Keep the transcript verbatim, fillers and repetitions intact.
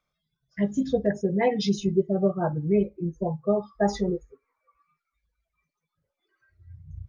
À titre personnel, j'y suis défavorable, mais, une fois encore, pas sur le fond.